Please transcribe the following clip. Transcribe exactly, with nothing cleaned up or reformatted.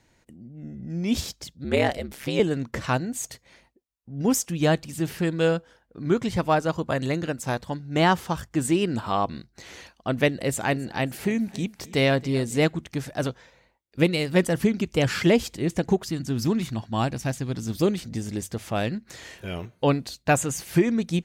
nicht mehr empfehlen kannst, musst du ja diese Filme möglicherweise auch über einen längeren Zeitraum mehrfach gesehen haben. Und wenn es einen, einen Film gibt, der dir sehr gut gefällt, also wenn, wenn es einen Film gibt, der schlecht ist, dann guckst du ihn sowieso nicht nochmal, das heißt, er würde sowieso nicht in diese Liste fallen. Ja. Und dass es Filme gibt,